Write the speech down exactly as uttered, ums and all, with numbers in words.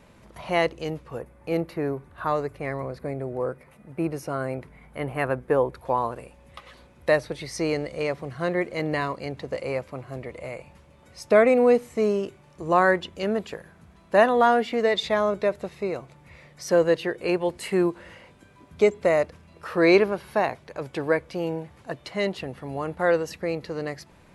had input into how the camera was going to work, be designed, and have a build quality. That's what you see in the A F one hundred and now into the A F one hundred A. Starting with the large imager, that allows you that shallow depth of field so that you're able to get that creative effect of directing attention from one part of the screen to the next